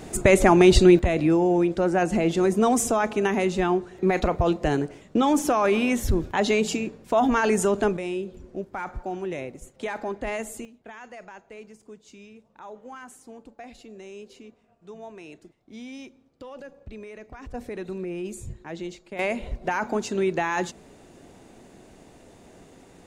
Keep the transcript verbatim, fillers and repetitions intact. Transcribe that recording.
especialmente no interior, em todas as regiões, não só aqui na região metropolitana. Não só isso, a gente formalizou também um Papo com Mulheres, que acontece para debater e discutir algum assunto pertinente do momento. E toda primeira quarta-feira do mês, a gente quer dar continuidade